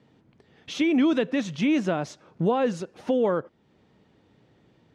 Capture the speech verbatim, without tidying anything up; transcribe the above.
She knew that this Jesus was for